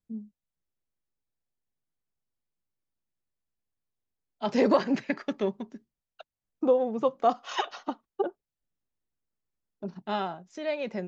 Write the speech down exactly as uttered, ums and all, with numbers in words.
음. 아 되고 안 되고 너무 너무 무섭다. 아 실행이 된